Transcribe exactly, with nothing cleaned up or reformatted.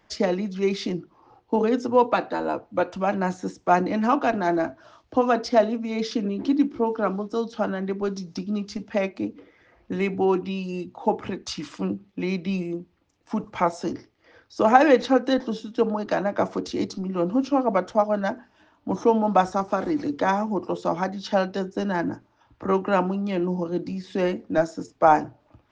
alleviation hore tsebo patala batho ba nurse span. And how ka nana poverty alleviation ke di program tse tshwanang le bo di dignity pack le bo di cooperative le di food parcel. So ha be tšhelete tlositswe mo kana ka forty-eight million ho tshwa ga batho ba gona mohlomong ba safarile ka ho tlosa ha di tšhelete tsenana programong yeno hore di iswe nurse span.